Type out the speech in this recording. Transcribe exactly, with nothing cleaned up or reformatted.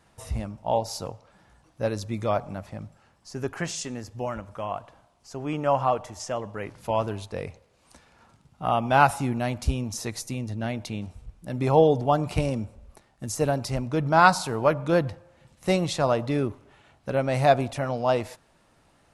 him also that is begotten of him. So the Christian is born of God. So we know how to celebrate Father's Day. Uh, Matthew nineteen, sixteen to nineteen. And behold, one came and said unto him, Good master, what good thing shall I do that I may have eternal life?